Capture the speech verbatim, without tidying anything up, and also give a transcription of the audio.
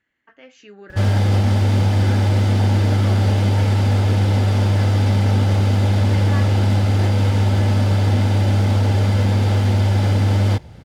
și ură.